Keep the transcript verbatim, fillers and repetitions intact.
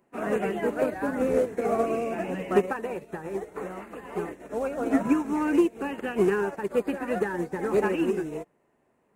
C'est pas l'air, ça, hein. Oui, oui. Io voli per la... C'était plus dans, non, ça arrive.